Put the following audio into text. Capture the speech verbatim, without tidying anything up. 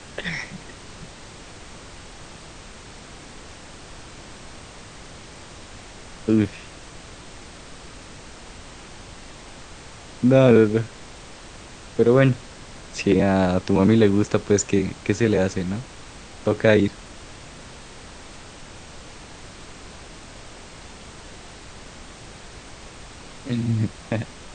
Uy. No, no, no. Pero bueno, si a tu mami le gusta, pues, ¿qué, qué se le hace, no? Toca ir.